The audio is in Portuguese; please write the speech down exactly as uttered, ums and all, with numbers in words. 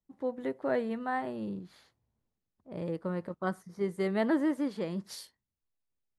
um público aí mais, é, como é que eu posso dizer, menos exigente.